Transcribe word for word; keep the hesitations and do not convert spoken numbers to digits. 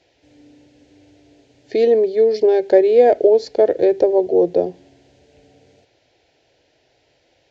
фильм южная корея оскар этого года